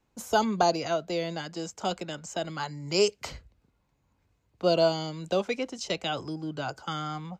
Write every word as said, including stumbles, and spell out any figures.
somebody out there and not just talking on the side of my neck. But um, don't forget to check out lulu dot com